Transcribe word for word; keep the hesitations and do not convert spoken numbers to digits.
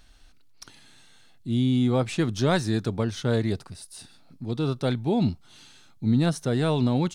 И вообще в джазе это большая редкость. Вот этот альбом у меня стоял на очень